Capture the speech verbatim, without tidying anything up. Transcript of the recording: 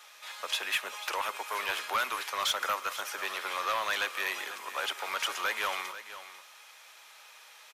Zaczęliśmy trochę popełniać błędów i ta nasza gra w defensywie nie wyglądała najlepiej, bodajże po meczu z Legią